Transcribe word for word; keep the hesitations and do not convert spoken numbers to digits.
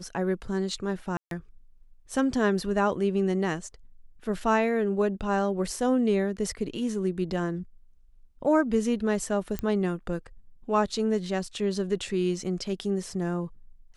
I replenished my fire, sometimes without leaving the nest, for fire and woodpile were so near this could easily be done, or busied myself with my notebook, watching the gestures of the trees in taking the snow,